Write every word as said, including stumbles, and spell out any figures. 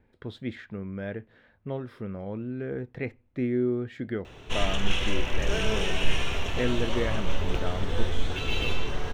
på swishnummer noll sju noll trettio tjugoåtta nittiofem eller via hemsidan.